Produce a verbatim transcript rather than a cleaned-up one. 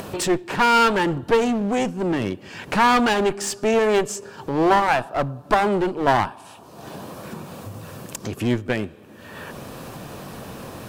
to come and be with me. Come and experience life, abundant life. If you've been